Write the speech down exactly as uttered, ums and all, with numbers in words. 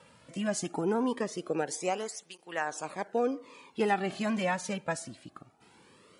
Actividades económicas y comerciales vinculadas a Japón y a la región de Asia y Pacífico.